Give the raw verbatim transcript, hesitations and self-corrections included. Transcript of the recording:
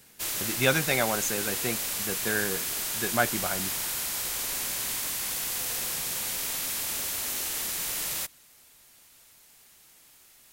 The, the other thing I want to say is I think that there that might be behind you.